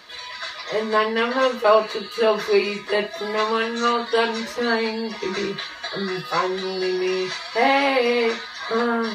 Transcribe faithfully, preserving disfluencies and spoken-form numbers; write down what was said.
And I never felt it so free that no one else I'm trying to be. I'm finally me. Hey, uh.